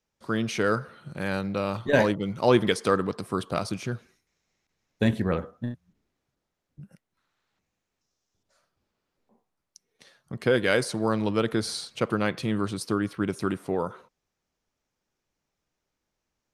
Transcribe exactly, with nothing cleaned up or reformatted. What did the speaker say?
screen share, and uh, yeah. I'll even I'll even get started with the first passage here. Thank you, brother. Okay, guys, so we're in Leviticus chapter nineteen, verses thirty-three to thirty-four.